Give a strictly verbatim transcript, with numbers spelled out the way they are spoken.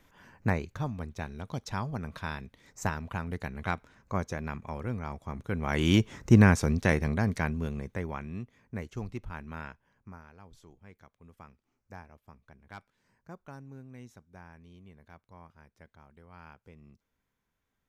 ในค่ำวันจันทร์แล้วก็เช้าวันอังคารสามครั้งด้วยกันนะครับก็จะนำเอาเรื่องราวความเคลื่อนไหวที่น่าสนใจทางด้านการเมืองในไต้หวันในช่วงที่ผ่านมามาเล่าสู่ให้กับคุณผู้ฟังได้รับฟังกันนะครับครับการเมืองในสัปดาห์นี้เนี่ยนะครับก็อาจจะกล่าวได้ว่าเป็น